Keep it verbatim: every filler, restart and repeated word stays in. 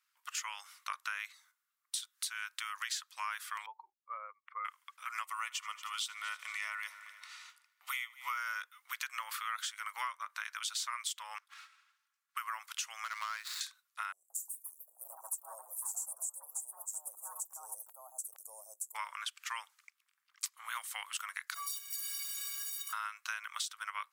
patrol that day to, to do a resupply for a local um, for another regiment that was in the in the area. We were we didn't know if we were actually going to go out that day. There was a sandstorm. We were on patrol minimise. And go out on this patrol, and we all thought it was going to get cancelled. And then it must have been about